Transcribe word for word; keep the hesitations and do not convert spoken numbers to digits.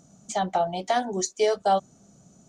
Txanpa honetan guztiok gaude.